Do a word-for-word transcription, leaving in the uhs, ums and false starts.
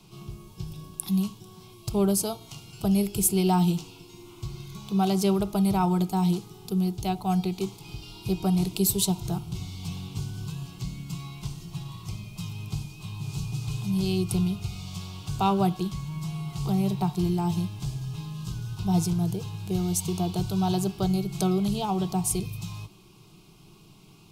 आणि थोडंसं पनीर किसलेलं आहे. तुम्हाला जेवढं पनीर आवडतं आहे तुम्ही त्या क्वांटिटीत हे पनीर किसू शकता. हे इथे मी पाववाटी पनीर टाकलेलं आहे भाजीमध्ये व्यवस्थित. आता तुम्हाला जर पनीर तळूनही आवडत असेल